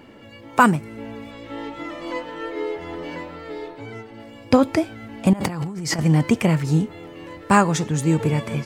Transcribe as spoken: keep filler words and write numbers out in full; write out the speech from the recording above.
Πάμε! Τότε ένα τραγούδι σαν δυνατή κραυγή πάγωσε τους δύο πειρατές.